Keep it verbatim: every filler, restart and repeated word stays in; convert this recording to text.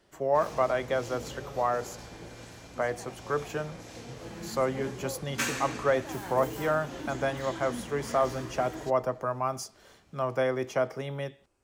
for, but I guess that requires paid subscription. So you just need to upgrade to Pro here, and then you will have three thousand chat quota per month, no daily chat limit.